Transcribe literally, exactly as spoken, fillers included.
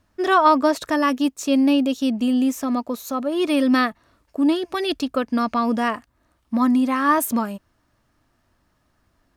पन्ध्र अगस्टका लागि चेन्नईदेखि दिल्लीसम्मको सबै रेलमा कुनै पनि टिकट नपाउँदा म निराश भएँ।